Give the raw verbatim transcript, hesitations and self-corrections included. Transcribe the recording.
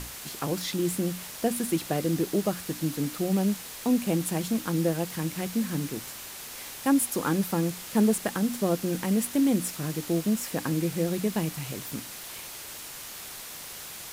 Nicht ausschließen, dass es sich bei den beobachteten Symptomen um Kennzeichen anderer Krankheiten handelt. Ganz zu Anfang kann das Beantworten eines Demenzfragebogens für Angehörige weiterhelfen.